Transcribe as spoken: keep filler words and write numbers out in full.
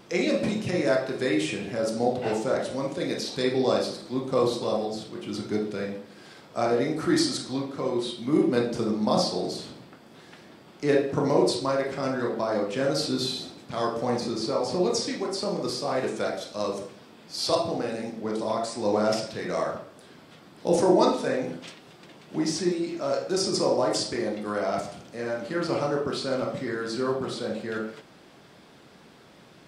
A M P K activation has multiple effects. One thing, it stabilizes glucose levels, which is a good thing. Uh, it increases glucose movement to the muscles. It promotes mitochondrial biogenesis, power points of the cell. So let's see what some of the side effects of supplementing with oxaloacetate are. Well, for one thing, we see, uh, this is a lifespan graph, and here's one hundred percent up here, zero percent here.